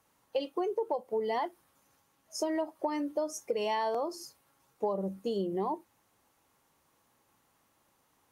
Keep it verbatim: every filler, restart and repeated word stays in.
El cuento popular son los cuentos creados por ti, ¿no?